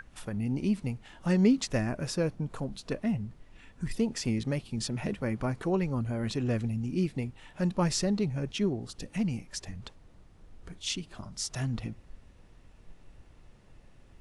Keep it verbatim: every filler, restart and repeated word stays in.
Often in the evening I meet there a certain Comte de N, who thinks he is making some headway by calling on her at eleven in the evening, and by sending her jewels to any extent. But she can't stand him.